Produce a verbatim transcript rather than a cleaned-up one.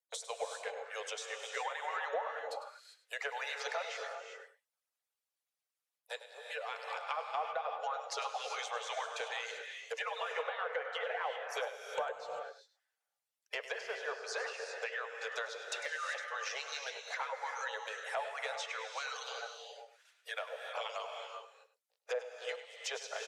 It's the work, and you'll just, you can go anywhere you want. You can leave the country. And you know, I, I, I'm not one to always resort to the, if you don't like America, get out. But if this is your position, that, you're, that there's a terrorist regime in power, you're being held against your will, you know, I don't know, then you just,